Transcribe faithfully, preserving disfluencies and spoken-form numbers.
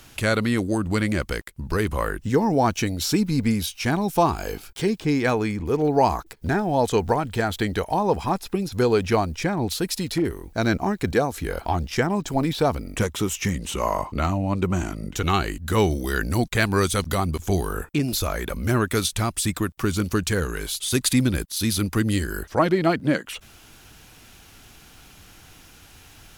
Academy Award-winning epic, Braveheart. You're watching C B B's Channel five, K K L E Little Rock, now also broadcasting to all of Hot Springs Village on Channel sixty-two and in Arkadelphia on Channel twenty-seven. Texas Chainsaw, now on demand. Tonight, go where no cameras have gone before. Inside America's top secret prison for terrorists. sixty minute season premiere. Friday Night Knicks.